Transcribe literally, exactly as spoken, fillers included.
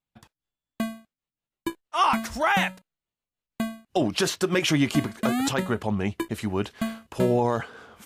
Ah, crap! Oh, just to make sure you keep a, a tight grip on me, if you would. Pour